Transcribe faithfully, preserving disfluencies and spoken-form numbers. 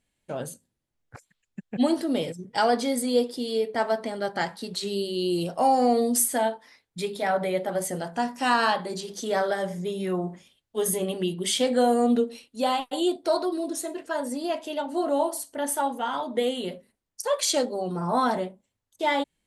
Maravilhosa. Muito mesmo. Ela dizia que estava tendo ataque de onça, de que a aldeia estava sendo atacada, de que ela viu os inimigos chegando. E aí todo mundo sempre fazia aquele alvoroço para salvar a aldeia. Só que chegou uma hora